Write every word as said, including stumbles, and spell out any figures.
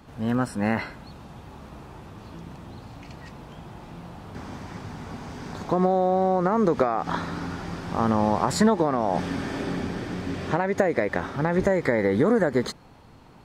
見えますね。ここも何度かあの芦ノ湖の花火大会か花火大会で夜だけ来